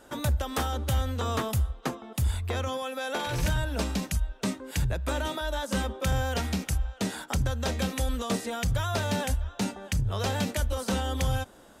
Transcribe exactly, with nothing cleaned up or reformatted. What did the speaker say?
Me está matando, quiero volver a hacerlo. La espera me desespera. Antes de que el mundo se acabe, no dejes que esto se muera.